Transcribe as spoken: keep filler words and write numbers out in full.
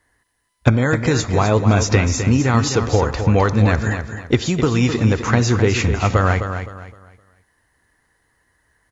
America's wild Mustangs need our support more than ever. If you believe in the preservation of our